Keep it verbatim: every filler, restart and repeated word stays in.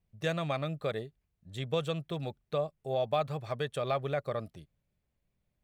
ଉଦ୍ୟାନମାନଙ୍କରେ, ଜୀବଜନ୍ତୁ ମୁକ୍ତ ଓ ଅବାଧ ଭାବେ ଚଲାବୁଲା କରନ୍ତି ।